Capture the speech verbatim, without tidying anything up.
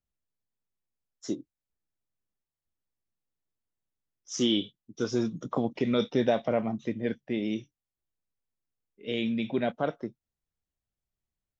Sí, sí, entonces como que no te da para mantenerte en ninguna parte.